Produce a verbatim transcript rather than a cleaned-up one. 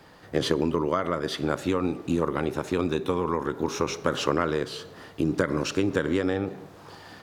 En segundo lugar, la designación y organización de todos los recursos personales internos que intervienen.